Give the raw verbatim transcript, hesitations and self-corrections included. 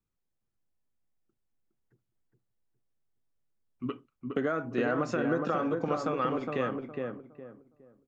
ب... ب... بجد يعني مثلا المتر عندكم مثلا عامل كام؟